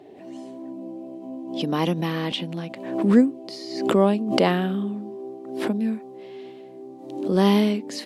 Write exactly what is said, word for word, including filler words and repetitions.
You might imagine like roots growing down from your legs,